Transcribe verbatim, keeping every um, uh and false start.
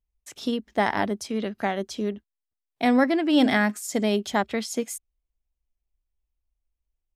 keep that attitude of gratitude. And we're going to be in Acts today, chapter six.